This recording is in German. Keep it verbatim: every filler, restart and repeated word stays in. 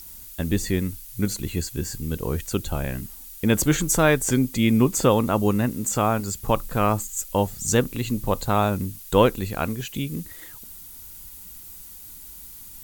ein bisschen nützliches Wissen mit euch zu teilen. In der Zwischenzeit sind die Nutzer- und Abonnentenzahlen des Podcasts auf sämtlichen Portalen deutlich angestiegen.